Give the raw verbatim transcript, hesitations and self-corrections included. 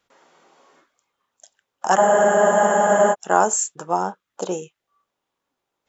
раз два три